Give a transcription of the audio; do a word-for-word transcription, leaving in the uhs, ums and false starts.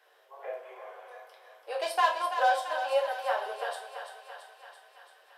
યોગેશભાઈ આપનો પ્રશ્ન ક્લિયર નથી આવ્યો. પ્રશ્ન